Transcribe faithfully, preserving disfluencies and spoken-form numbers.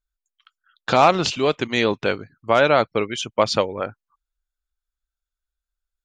Kārlis ļoti mīl tevi, vairāk par visu pasaulē.